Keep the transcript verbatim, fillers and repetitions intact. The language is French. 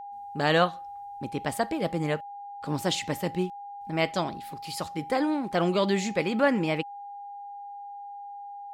Bah alors ? Mais t'es pas sapée, la Pénélope. Comment ça, je suis pas sapée ? Non mais attends, il faut que tu sortes les talons. Ta longueur de jupe, elle est bonne, mais avec...